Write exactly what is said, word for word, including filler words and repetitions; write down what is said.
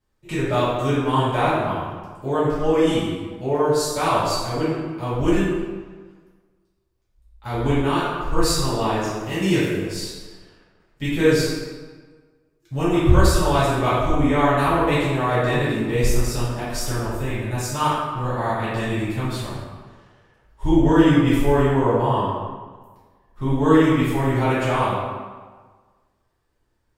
thinking about good mom, bad mom, or employee, or spouse. I wouldn't, I wouldn't, I would not personalize any of this, because when we personalize it about who we are, now we're making our identity based on some external thing, and that's not where our identity comes from. Who were you before you were a mom? Who were you before you had a job?